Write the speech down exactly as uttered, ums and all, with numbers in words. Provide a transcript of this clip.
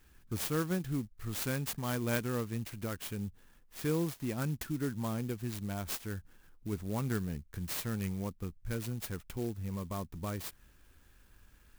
The servant who presents my letter of introduction fills the untutored mind of his master with wonderment concerning what the peasants have told him about the bicycle.